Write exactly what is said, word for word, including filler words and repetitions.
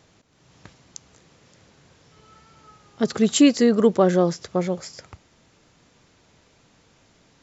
отключи эту игру пожалуйста пожалуйста